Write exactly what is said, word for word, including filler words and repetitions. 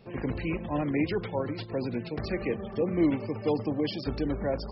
to compete on a major party's presidential ticket. The move fulfills the wishes of Democrats